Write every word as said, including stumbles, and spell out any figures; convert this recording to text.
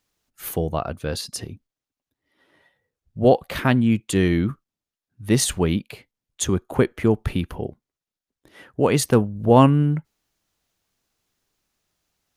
for that adversity? What can you do this week to equip your people? What is the one